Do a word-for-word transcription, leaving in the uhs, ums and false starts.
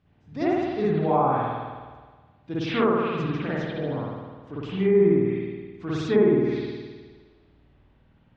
This is why the church is transformed for communities, for cities,